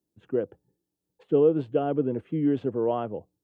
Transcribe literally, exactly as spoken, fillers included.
script. Still others died within a few years of arrival.